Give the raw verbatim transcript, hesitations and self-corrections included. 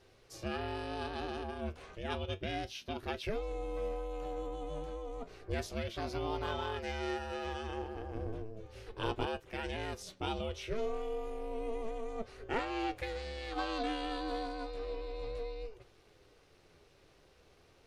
Я буду петь, что хочу, не слыша звона волны, а под конец получу эквивалент.